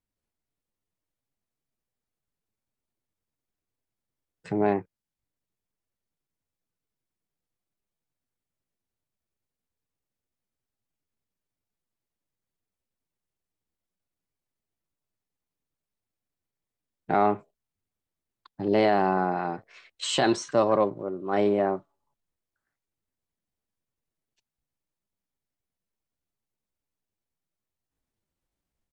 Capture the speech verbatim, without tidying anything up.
تمام. اه، اللي هي الشمس تغرب والمية.